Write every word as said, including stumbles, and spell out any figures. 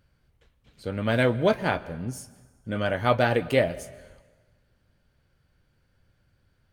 So no matter what happens, no matter how bad it gets,